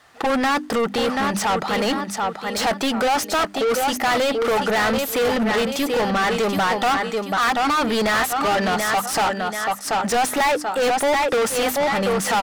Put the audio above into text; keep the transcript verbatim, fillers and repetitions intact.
पूर्ण त्रुटि हुन्छ भने क्षतिग्रस्त कोशिकाले प्रोग्राम सेल मृत्युको माध्यमबाट आत्मविनाश गर्न सक्छ, जसलाई एपोप्टोसिस भनिन्छ।